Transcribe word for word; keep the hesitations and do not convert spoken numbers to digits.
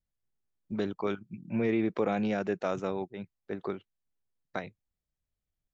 बिल्कुल। मेरी भी पुरानी यादें ताज़ा हो गई। बिल्कुल। बाय।